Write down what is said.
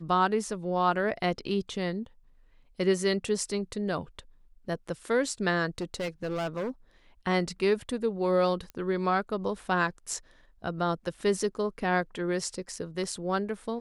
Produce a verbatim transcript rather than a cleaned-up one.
bodies of water at each end, it is interesting to note that the first man to take the level and give to the world the remarkable facts about the physical characteristics of this wonderful